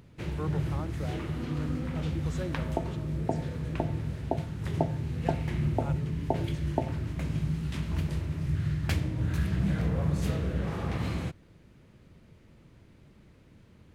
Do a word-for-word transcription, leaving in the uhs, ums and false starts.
verbal contract, and other people say no. Yeah. Um,